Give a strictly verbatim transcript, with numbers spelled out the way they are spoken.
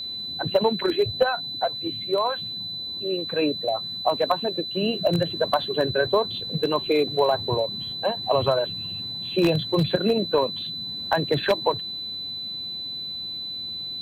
Em sembla un projecte ambiciós i increïble. El que passa que aquí hem de ser capaços entre tots de no fer volar coloms. Eh? Aleshores, si ens concernim tots en què això pot